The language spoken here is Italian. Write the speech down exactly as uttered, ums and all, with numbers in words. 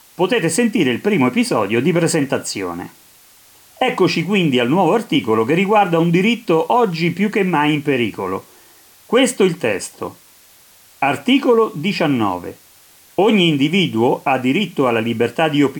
potete sentire il primo episodio di presentazione. Eccoci quindi al nuovo articolo che riguarda un diritto oggi più che mai in pericolo. Questo il testo. Articolo diciannove. Ogni individuo ha diritto alla libertà di opinione